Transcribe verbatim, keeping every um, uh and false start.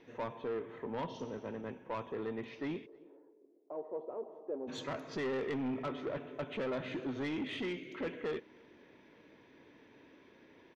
Poate frumos, un eveniment poate liniștit. Au fost alți demonstrații în același zi și cred că